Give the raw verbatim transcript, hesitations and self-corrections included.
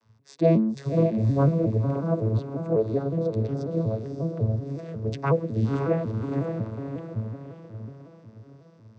Staying between one of the others before the others taste you like football, which outwardly threaten.